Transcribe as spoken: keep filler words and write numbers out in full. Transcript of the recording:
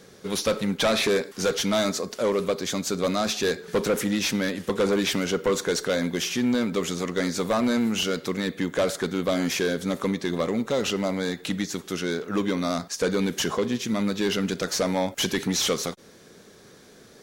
W ostatnim czasie, zaczynając od Euro dwa tysiące dwanaście, potrafiliśmy i pokazaliśmy, że Polska jest krajem gościnnym, dobrze zorganizowanym, że turnieje piłkarskie odbywają się w znakomitych warunkach, że mamy kibiców, którzy lubią na stadiony przychodzić i mam nadzieję, że będzie tak samo przy tych mistrzostwach.